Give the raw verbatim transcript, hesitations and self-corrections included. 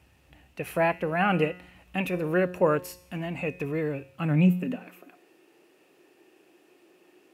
diffract around it, enter the rear ports, and then hit the rear underneath the diaphragm.